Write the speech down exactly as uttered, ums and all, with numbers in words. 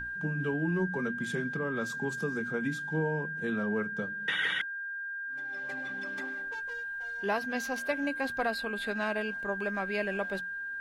Punto uno con epicentro a las costas de Jalisco, en La Huerta. Las mesas técnicas para solucionar el problema vial en López